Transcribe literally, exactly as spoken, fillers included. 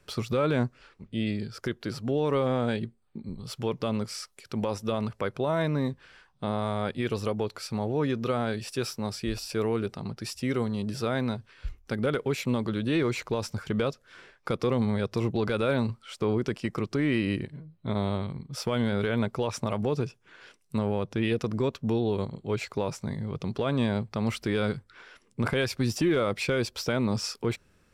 обсуждали, и скрипты сбора, и сбор данных с каких-то баз данных, пайплайны, и разработка самого ядра. Естественно, у нас есть все роли там, и тестирования, и дизайна и так далее. Очень много людей, очень классных ребят, которым я тоже благодарен, что вы такие крутые, и э, с вами реально классно работать. Ну, вот. И этот год был очень классный в этом плане, потому что я, находясь в позитиве, общаюсь постоянно с очень